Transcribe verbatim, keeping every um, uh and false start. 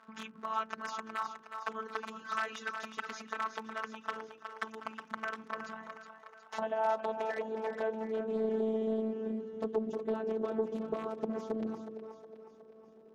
की बात न सुनना और तो ख्वाहिश रखी किसी तरह तुम नरमी करो तो वो भी नरम पड़ जाए। अला तुति'ल मुकज़्ज़िबीन, तो तुम झुठलाने वालों की बात न सुनना।